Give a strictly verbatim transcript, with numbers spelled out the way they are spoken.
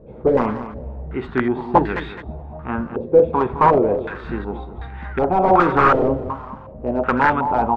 form is to use scissors, and especially fire edge scissors. They're not always around, and at the moment I don't